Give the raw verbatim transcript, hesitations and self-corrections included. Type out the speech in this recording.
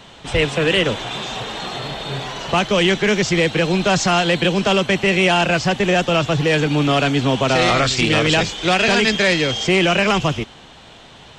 En febrero. Paco, yo creo que si le preguntas a le pregunta a Lopetegui a Arrasate, le da todas las facilidades del mundo ahora mismo para... Sí, ahora sí, ahora sí. Lo arreglan y, entre ellos. Sí, lo arreglan fácil.